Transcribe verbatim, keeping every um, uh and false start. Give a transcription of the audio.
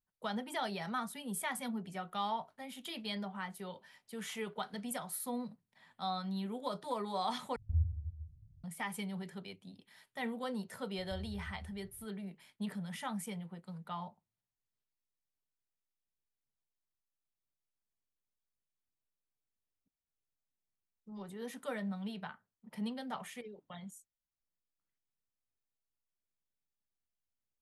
管得比较严嘛，所以你下限会比较高。但是这边的话就就是管得比较松，嗯、你如果堕落或者下限就会特别低，但如果你特别的厉害、特别自律，你可能上限就会更高。我觉得是个人能力吧，肯定跟导师也有关系。